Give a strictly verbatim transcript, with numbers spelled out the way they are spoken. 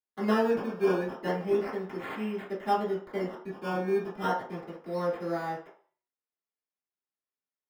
A man with the goods then hastened to seize the coveted fish before a new detachment of Boris arrived.